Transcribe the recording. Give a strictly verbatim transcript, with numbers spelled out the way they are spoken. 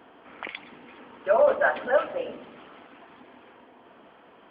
Doors are closing.